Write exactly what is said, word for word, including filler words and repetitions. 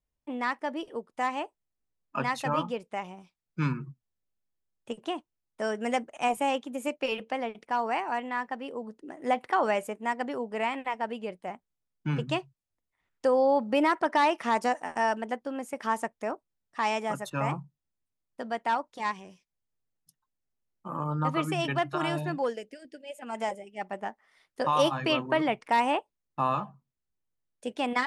ना कभी उगता है ना अच्छा। कभी गिरता है। हम्म ठीक है, तो मतलब ऐसा है कि जैसे पेड़ पर लटका हुआ है और ना कभी उग लटका हुआ है सिर्फ, ना कभी उग रहा है ना कभी गिरता है। ठीक हम्म है, तो बिना पकाए खा जा अ, मतलब तुम इसे खा सकते हो, खाया जा अच्छा। सकता है। तो बताओ क्या है। अ, ना मैं फिर कभी से एक बार गिरता पूरे है। उसमें बोल देती हूँ, तुम्हें समझ आ जाए क्या पता। तो हाँ हाँ, एक एक बार पेड़ पर बोलो। लटका है। हाँ। ठीक है, ना